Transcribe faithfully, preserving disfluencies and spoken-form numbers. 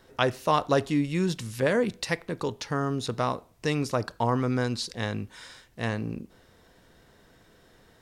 I thought, like, you used very technical terms about things like armaments and and